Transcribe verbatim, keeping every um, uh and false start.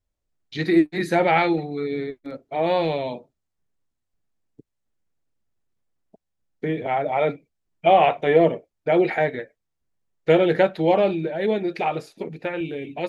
جي تي اي سبعة و اه في- على على اه على الطياره، ده اول حاجه. الطياره اللي كانت ورا ال- ايوه، نطلع على السطوح بتاع ال-